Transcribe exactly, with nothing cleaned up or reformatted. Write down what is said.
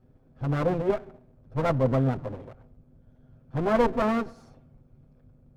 हमारे लिए थोड़ा बदलना पड़ेगा। हमारे पास